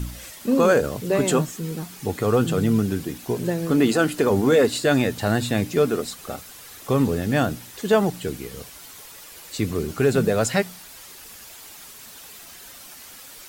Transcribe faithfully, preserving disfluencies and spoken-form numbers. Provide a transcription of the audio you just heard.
음, 거예요. 네, 그렇죠? 맞습니다. 뭐 결혼 전인 분들도 있고. 네. 그런데 이십, 삼십 대가 왜 시장에 자산시장에 뛰어들었을까? 그건 뭐냐면 투자 목적이에요. 집을. 그래서 음. 내가 살